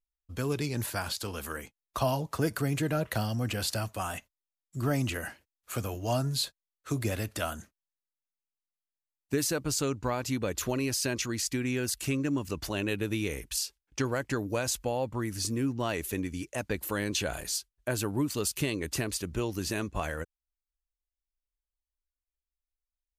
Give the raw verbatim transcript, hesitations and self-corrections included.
Ability and fast delivery. Call, click Grainger dot com or just stop by. Grainger, for the ones who get it done. This episode brought to you by twentieth Century Studios' Kingdom of the Planet of the Apes. Director Wes Ball breathes new life into the epic franchise as a ruthless king attempts to build his empire.